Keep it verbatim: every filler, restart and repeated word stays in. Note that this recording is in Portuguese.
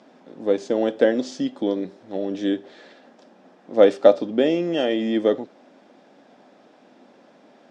vai ser um eterno ciclo, onde vai ficar tudo bem, aí vai